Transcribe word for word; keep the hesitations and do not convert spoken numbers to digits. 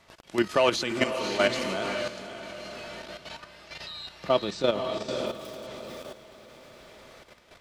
We've probably seen him for the last minute. Probably so.